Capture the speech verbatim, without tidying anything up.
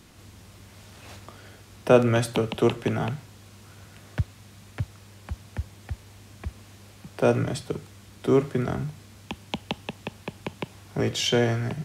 Tad mēs to turpinām. Tad mēs to turpinām līdz šejienei.